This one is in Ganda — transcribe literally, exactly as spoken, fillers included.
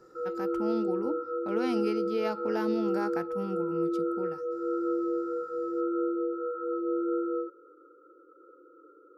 akatungulu olw'engeri gye yakulamu ng'akatungulu mu kikula.